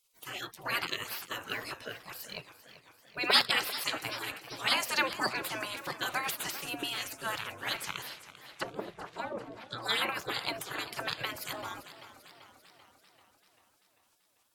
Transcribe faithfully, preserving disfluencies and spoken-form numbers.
failed to rid us of our hypocrisy. We might ask something like, why is it important to me for others to see me as good and righteous, to align with my internal commitments and longings?